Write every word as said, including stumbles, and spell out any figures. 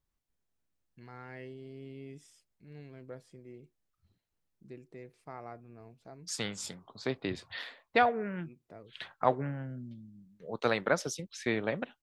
Mas não lembro assim de dele ter falado não, sabe? Sim, sim, com certeza. Tem algum, E tal. algum outra lembrança assim que você lembra?